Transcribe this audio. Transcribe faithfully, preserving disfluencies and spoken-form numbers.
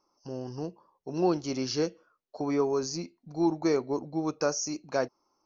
muntu umwungirije ku buyobozi bw'urwego rw'ubutasi bwa gisirikare